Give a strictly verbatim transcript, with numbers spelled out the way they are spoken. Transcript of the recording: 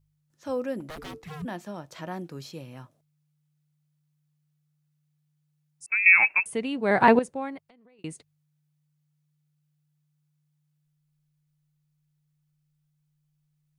서울은 내가 태어나서 자란 도시예요. City where I was born and raised.